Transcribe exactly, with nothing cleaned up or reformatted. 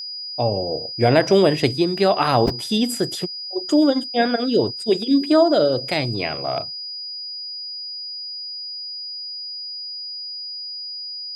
哦，原来中文是音标啊！我第一次听说中文居然能有做音标的概念了。